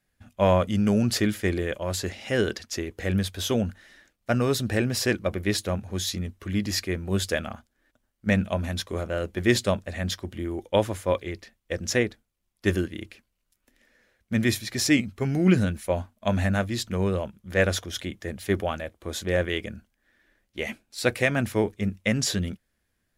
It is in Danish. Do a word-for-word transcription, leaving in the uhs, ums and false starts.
og i nogle tilfælde også hadet til Palmes person, var noget, som Palme selv var bevidst om hos sine politiske modstandere. Men om han skulle have været bevidst om, at han skulle blive offer for et attentat, det ved vi ikke. Men hvis vi skal se på muligheden for, om han har vidst noget om, hvad der skulle ske den februarnat på Sværvæggen, ja, så kan man få en antydning.